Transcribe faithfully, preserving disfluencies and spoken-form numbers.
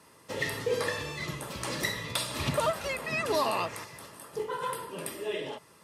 Fucking lost!